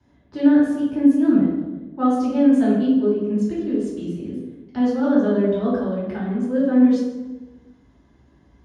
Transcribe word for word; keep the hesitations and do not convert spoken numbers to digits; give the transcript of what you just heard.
Do not seek concealment; whilst again some equally conspicuous species, as well as other dull coloured kinds, live under